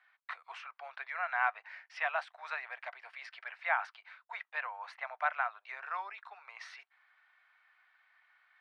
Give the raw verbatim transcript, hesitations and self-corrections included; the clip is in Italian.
o sul ponte di una nave si ha la scusa di aver capito fischi per fiaschi. Qui però stiamo parlando di errori commessi